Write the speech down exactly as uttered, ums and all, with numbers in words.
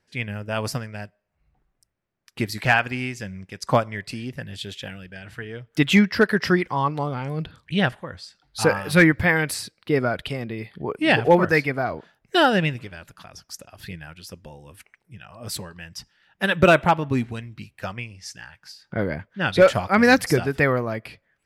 you know, that was something that gives you cavities and gets caught in your teeth, and it's just generally bad for you. Did you trick or treat on Long Island? Yeah, of course. So, um, so your parents gave out candy. What, yeah, what course. would they give out? No, they mean they give out the classic stuff. You know, just a bowl of you know assortment. And but I probably wouldn't be gummy snacks. Okay. No, so, chocolate. I mean, that's good stuff. That they were like,